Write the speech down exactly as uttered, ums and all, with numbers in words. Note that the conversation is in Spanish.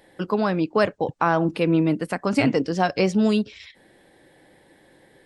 como de mi cuerpo, aunque mi mente está consciente. Entonces a- es muy